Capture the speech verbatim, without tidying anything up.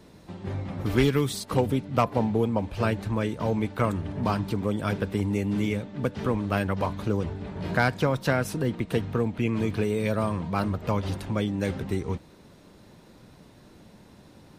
Virus COVID ដប់៩ បំផ្លែងថ្មី Omicron បានជំរុញឲ្យប្រទេសនានាបិទព្រំដែនរបស់ខ្លួនការចរចាស្ដីពីកិច្ចព្រមព្រៀងនុយក្លេអ៊ែរអ៊ីរ៉ង់បានបន្តជាថ្មីនៅប្រទេសអ៊ុត